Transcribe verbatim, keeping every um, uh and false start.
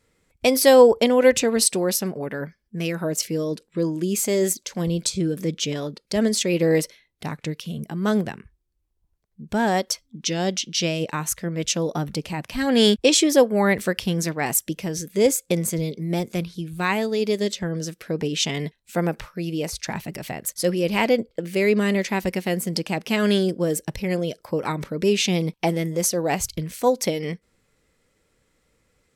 And so in order to restore some order, Mayor Hartsfield releases twenty-two of the jailed demonstrators, Doctor King among them. But Judge J. Oscar Mitchell of DeKalb County issues a warrant for King's arrest because this incident meant that he violated the terms of probation from a previous traffic offense. So he had had a very minor traffic offense in DeKalb County, was apparently, quote, on probation, and then this arrest in Fulton